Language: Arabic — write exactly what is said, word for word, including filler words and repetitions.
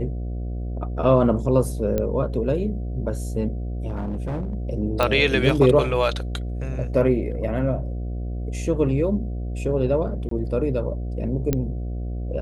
اه انا بخلص في وقت قليل بس. يعني فاهم ال- الطريق اللي اليوم بياخد كل بيروح. وقتك. مم. الطريق يعني انا الشغل يوم، الشغل ده وقت والطريق ده وقت، يعني ممكن